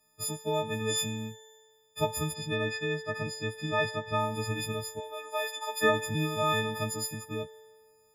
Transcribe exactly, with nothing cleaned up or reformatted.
Top fünfzig mir ein Spiel, da kannst du jetzt die Meisterplan, das will ich nur das Vorwand, weißt du, kommst ja zu mir rein und kannst es wie früher.